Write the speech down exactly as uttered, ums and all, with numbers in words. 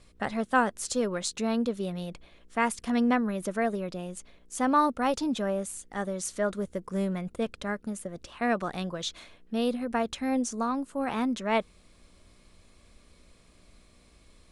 But her thoughts, too, were straying to Viamede, fast-coming memories of earlier days, some all bright and joyous, others filled with the gloom and thick darkness of a terrible anguish, made her by turns long for and dread